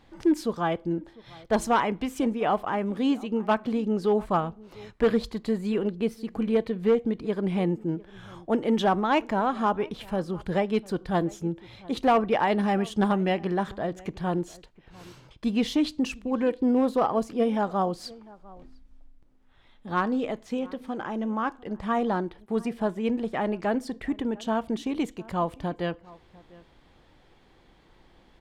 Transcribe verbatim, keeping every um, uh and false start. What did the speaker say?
zu reiten. Das war ein bisschen wie auf einem riesigen, wackeligen Sofa, berichtete sie und gestikulierte wild mit ihren Händen. Und in Jamaika habe ich versucht, Reggae zu tanzen. Ich glaube, die Einheimischen haben mehr gelacht als getanzt. Die Geschichten sprudelten nur so aus ihr heraus. Rani erzählte von einem Markt in Thailand, wo sie versehentlich eine ganze Tüte mit scharfen Chilis gekauft hatte.